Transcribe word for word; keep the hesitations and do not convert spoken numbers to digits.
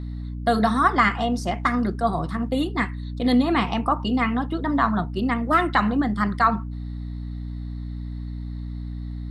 Từ đó là em sẽ tăng được cơ hội thăng tiến nè. Cho nên nếu mà em có kỹ năng nói trước đám đông là một kỹ năng quan trọng để mình thành công.